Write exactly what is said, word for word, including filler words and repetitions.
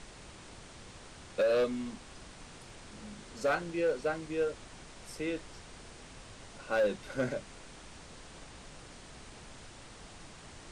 Ähm, sagen wir, sagen wir, zählt halb.